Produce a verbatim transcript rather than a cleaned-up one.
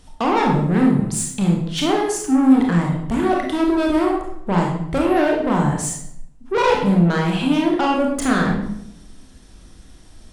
all rooms, and just when I'd about given it up, why there it was, right in my hand all the time.